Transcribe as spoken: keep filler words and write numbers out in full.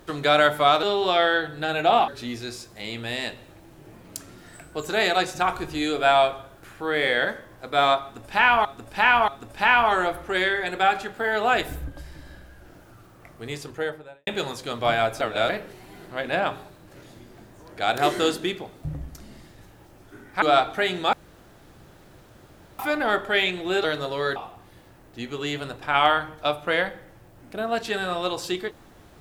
from God our Father or none at all. Jesus, amen. Well, today I'd like to talk with you about prayer, about the power, the power, the power of prayer, and about your prayer life. We need some prayer for that ambulance going by outside, right? Right now. God help those people. How, uh, praying much often or praying little in the Lord? Do you believe in the power of prayer? Can I let you in on a little secret?